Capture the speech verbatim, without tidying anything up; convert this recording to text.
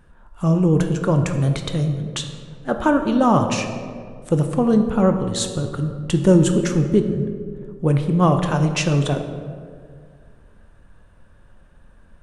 Our Lord had gone to an entertainment, apparently large, for the following parable is spoken to those which were bidden, when he marked how they chose out